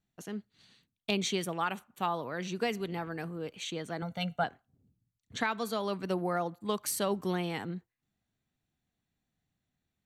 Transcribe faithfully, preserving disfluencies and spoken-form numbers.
awesome. And she has a lot of followers. You guys would never know who she is, I don't think, but travels all over the world, looks so glam.